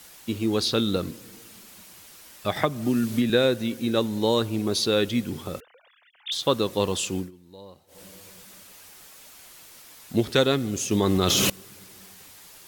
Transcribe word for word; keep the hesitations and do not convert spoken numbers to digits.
وسلم أحب البلاد إلى الله مساجدها صدق Resulullah. Muhterem Müslümanlar,